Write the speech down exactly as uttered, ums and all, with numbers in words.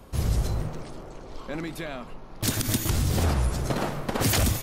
Enemy down.